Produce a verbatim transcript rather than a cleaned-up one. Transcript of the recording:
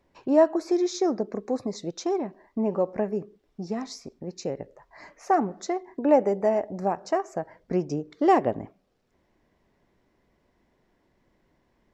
И ако си решил да пропуснеш вечеря, не го прави. Яж си вечерята. Само че гледай да е два часа преди лягане.